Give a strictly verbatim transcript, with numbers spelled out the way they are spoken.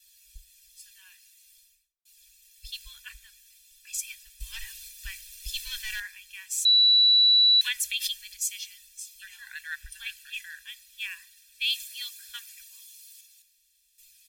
so that people at the, I say at the bottom, but people that are, I guess, ones making the decisions, you for know, sure, underrepresented, like, for it, sure. Uh, yeah, they feel comfortable